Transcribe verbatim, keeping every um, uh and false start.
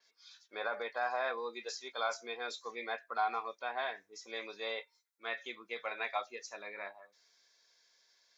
मेरा बेटा है वो भी दसवीं क्लास में है, उसको भी मैथ पढ़ाना होता है, इसलिए मुझे मैथ की बुकें पढ़ना काफी अच्छा लग रहा है।